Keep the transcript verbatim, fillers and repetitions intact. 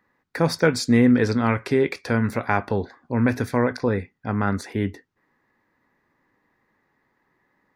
Custard's name is an archaic term for apple, or metaphorically, a man's head.